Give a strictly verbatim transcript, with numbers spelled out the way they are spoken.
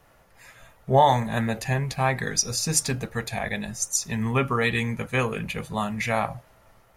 Wang and the Ten Tigers assisted the protagonists in liberating the village of Lanzhou.